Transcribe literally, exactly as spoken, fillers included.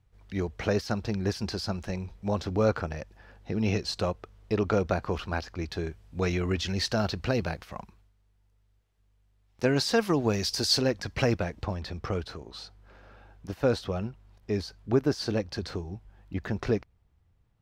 you'll play something, listen to something, want to work on it. When you hit stop, it'll go back automatically to where you originally started playback from. There are several ways to select a playback point in Pro Tools. The first one is with the selector tool, you can click